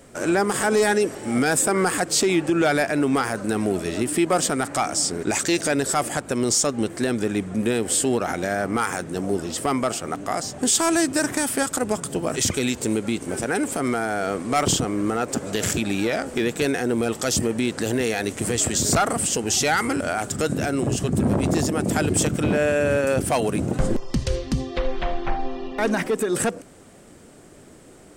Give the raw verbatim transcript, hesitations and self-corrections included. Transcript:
لا محل يعني ما ثم حتى شيء يدل على أنه معهد نموذجي، في برشا نقائص. الحقيقة نخاف حتى من صدمة التلامذة اللي بناو صورة على معهد نموذجي، فما برشا نقائص إن شاء الله يدركها في أقرب وقت. إشكالية المبيت مثلا، فما برشا مناطق داخلية إذا كان أنا ما لقاش مبيت لهنا يعني كيفاش باش يتصرف، شو باش يعمل. أعتقد أنه مشكلة المبيت لازم تحل بشكل فوري. عندنا حكاية الخط